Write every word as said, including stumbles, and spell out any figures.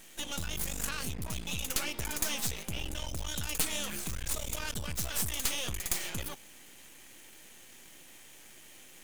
In my life and how he point me in the right direction. Ain't no one like him, so why do I trust in him? If it